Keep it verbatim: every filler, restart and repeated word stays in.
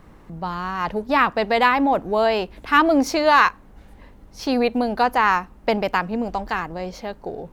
บ้าทุกอย่างเป็นไปได้หมดเว้ยถ้ามึงเชื่อชีวิตมึงก็จะเป็นไปตามที่มึงต้องการเว้ยเชื่อกู